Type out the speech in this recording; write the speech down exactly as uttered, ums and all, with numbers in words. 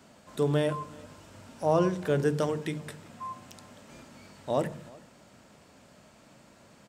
तो मैं ऑल कर देता हूँ टिक। और